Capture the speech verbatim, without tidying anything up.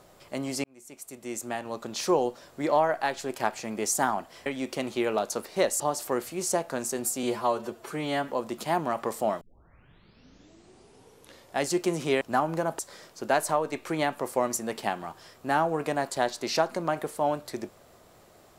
And using the sixty days manual control, we are actually capturing this sound. Here you can hear lots of hiss. Pause for a few seconds and see how the preamp of the camera performs. As you can hear, now I'm gonna... So that's how the preamp performs in the camera. Now we're gonna attach the shotgun microphone to the